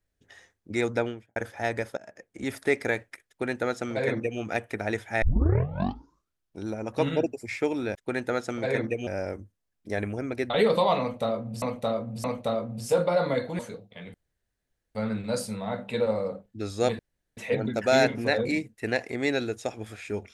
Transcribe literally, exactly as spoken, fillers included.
جه قدامه مش عارف حاجة فيفتكرك، تكون انت مثلا ايوه مكلمه مأكد عليه في حاجة. العلاقات امم برضه في الشغل تكون انت مثلا ايوه مكلمه آه، يعني مهمة جدا. ايوه طبعا. انت انت انت بالذات بقى لما يكون يعني فاهم الناس اللي معاك كده بالظبط. بتحب وانت بقى الخير، تنقي فاهم. تنقي مين اللي تصاحبه في الشغل.